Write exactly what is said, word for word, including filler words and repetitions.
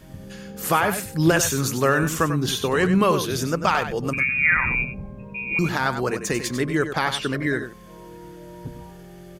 Five lessons learned from the story of Moses in the Bible. You have what it takes. Maybe you're a pastor, maybe you're